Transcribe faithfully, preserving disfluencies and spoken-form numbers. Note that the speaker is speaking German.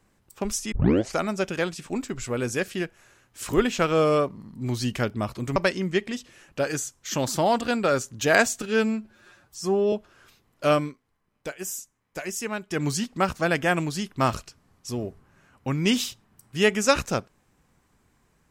vom Stil. Auf der anderen Seite relativ untypisch, weil er sehr viel fröhlichere Musik halt macht. Und du bei ihm wirklich, da ist Chanson drin, da ist Jazz drin, so, ähm, da ist, da ist jemand, der Musik macht, weil er gerne Musik macht. So. Und nicht, wie er gesagt hat.